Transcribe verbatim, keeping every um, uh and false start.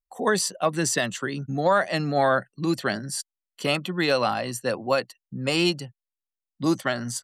course of the century, more and more Lutherans came to realize that what made Lutherans